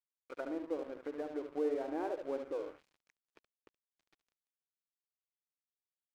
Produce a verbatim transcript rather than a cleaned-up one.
tratamiento donde el Frente Amplio puede ganar o en todos.